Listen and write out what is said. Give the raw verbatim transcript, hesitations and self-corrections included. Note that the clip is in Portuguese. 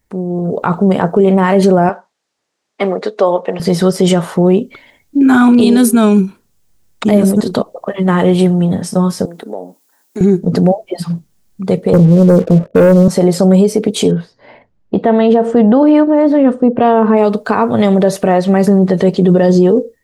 O, a, a culinária de lá é muito top. Não sei se você já foi. Não, Minas e... não. Minas é muito não. top a culinária de Minas. Nossa, muito bom. Uhum. Muito bom mesmo. Dependendo do forno, eles são bem receptivos. E também já fui do Rio mesmo, já fui pra Arraial do Cabo, né? Uma das praias mais lindas daqui do Brasil.